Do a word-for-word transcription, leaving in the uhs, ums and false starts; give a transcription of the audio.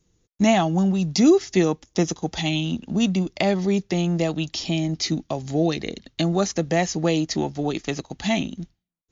Now, when we do feel physical pain, we do everything that we can to avoid it. And what's the best way to avoid physical pain?